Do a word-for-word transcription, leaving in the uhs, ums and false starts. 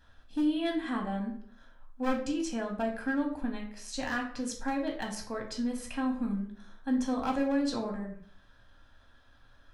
He and Haddon were detailed by Colonel Quinnox to act as private escort to Miss Calhoun until otherwise ordered.